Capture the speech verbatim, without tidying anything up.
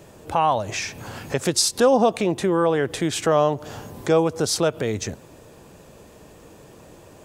polish. If it's still hooking too early or too strong, go with the slip agent.